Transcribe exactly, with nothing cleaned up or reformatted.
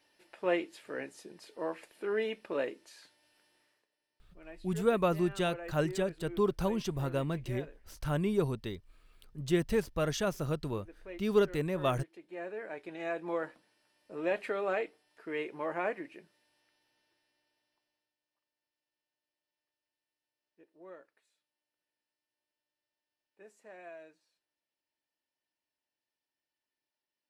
plates, for instance, or three plates. उजव्या बाजूच्या खालच्या चतुर्थांश भागामध्ये स्थानीय होते, जेथे स्पर्शासहत्व तीव्रतेने वाढते. I can add more electrolyte, create more hydrogen. It works. This has